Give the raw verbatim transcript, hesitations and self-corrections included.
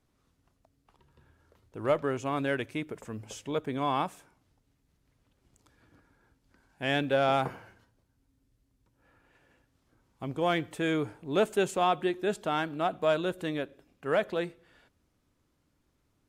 The rubber is on there to keep it from slipping off. And uh, I'm going to lift this object this time, not by lifting it directly,